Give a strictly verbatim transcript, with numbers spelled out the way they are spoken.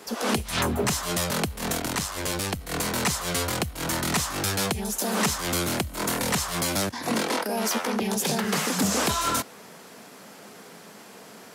Nails done. Girls with their nails done.